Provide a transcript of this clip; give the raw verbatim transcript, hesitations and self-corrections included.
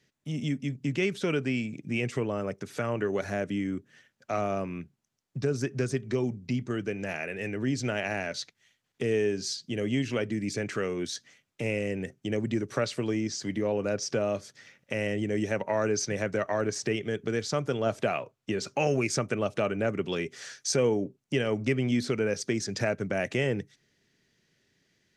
you you you gave sort of the the intro line, like the founder, what have you. Um, does it does it go deeper than that? And and the reason I ask is, you know, usually I do these intros and, you know, we do the press release, we do all of that stuff. And, you know, you have artists and they have their artist statement, but there's something left out. There's always something left out inevitably. So, you know, giving you sort of that space and tapping back in,